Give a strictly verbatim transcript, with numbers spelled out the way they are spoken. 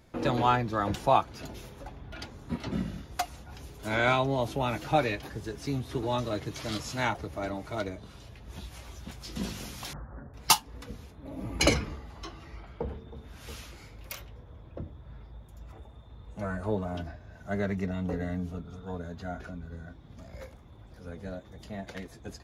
Them lines or I'm fucked. I almost want to cut it because it seems too long, like it's going to snap if I don't cut it. All right, hold on. I got to get under there and throw that jack under there because I got I can't. It's, it's